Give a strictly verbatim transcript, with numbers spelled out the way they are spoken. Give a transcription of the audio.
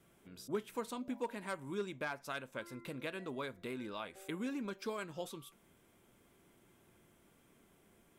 which for some people can have really bad side effects and can get in the way of daily life. A really mature and wholesome